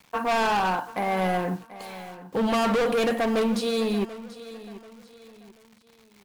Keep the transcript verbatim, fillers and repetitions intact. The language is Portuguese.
é, uma blogueira também de